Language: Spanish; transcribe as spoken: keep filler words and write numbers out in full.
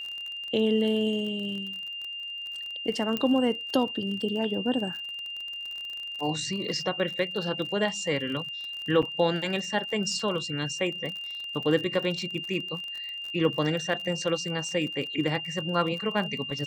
eh, le, le echaban como de topping, diría yo, ¿verdad? Oh, sí, eso está perfecto. O sea, tú puedes hacerlo, lo pones en el sartén solo sin aceite, lo puedes picar bien chiquitito y lo pones en el sartén solo sin aceite y deja que se ponga bien crocantico para